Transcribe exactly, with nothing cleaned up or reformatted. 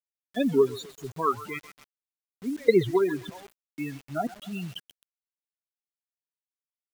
and was such a hard game. He made his way to Tulsa in nineteen twenty.